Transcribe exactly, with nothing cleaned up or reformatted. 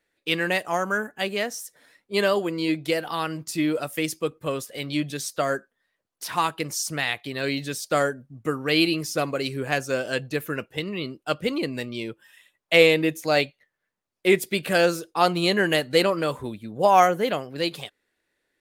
internet armor, I guess. You know, when you get onto a Facebook post and you just start talking smack, you know, you just start berating somebody who has a, a different opinion opinion than you. And it's like, it's because on the internet, they don't know who you are. They don't, they can't